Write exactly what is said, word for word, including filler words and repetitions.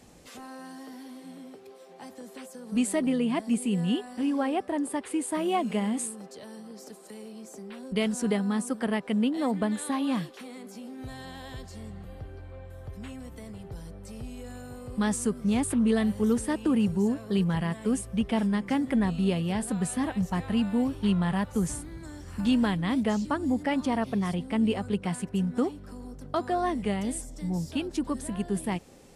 Bisa dilihat di sini riwayat transaksi saya, guys. Dan sudah masuk ke rekening no bank saya. Masuknya sembilan puluh satu ribu lima ratus dikarenakan kena biaya sebesar empat ribu lima ratus. Gimana gampang bukan cara penarikan di aplikasi Pintu? Oke lah guys, mungkin cukup segitu saja.